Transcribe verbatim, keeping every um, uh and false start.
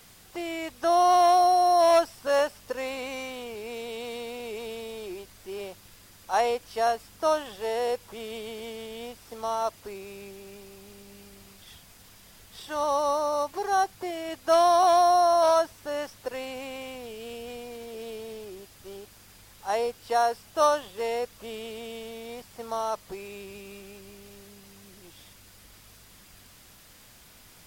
Ті до сестриці, а й часто же письма пиш. Що, брати, до сестриці, а й часто же письма пиш.